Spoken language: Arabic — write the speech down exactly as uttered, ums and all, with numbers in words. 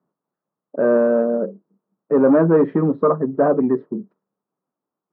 آه إلى ماذا يشير مصطلح الذهب الأسود؟